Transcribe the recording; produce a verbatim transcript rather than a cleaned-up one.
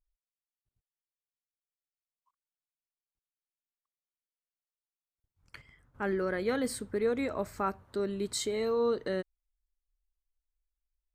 Allora, io alle superiori ho fatto il liceo, eh,